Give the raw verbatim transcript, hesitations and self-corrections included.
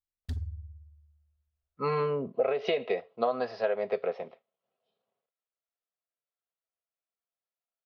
Mm, reciente, no necesariamente presente.